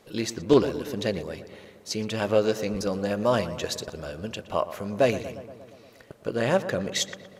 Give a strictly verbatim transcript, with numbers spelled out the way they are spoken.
At least the bull elephant, anyway, seem to have other things on their mind just at the moment, apart from bathing. But they have come ex-